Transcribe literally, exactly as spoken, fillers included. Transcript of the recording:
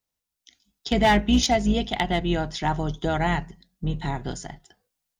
که در بیش از یک ادبیات رواج دارد میپردازد.